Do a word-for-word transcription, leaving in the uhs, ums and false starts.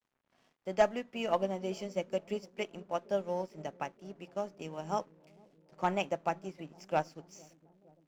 The W P organisation secretaries played important roles in the party because they will help to connect the parties with its grassroots.